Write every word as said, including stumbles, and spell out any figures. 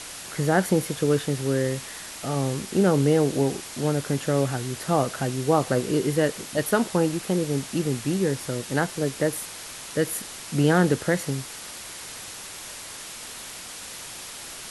Because I've seen situations where, um, you know, men will want to control how you talk, how you walk. Like, i- is that at some point you can't even even be yourself, and I feel like that's that's beyond depressing.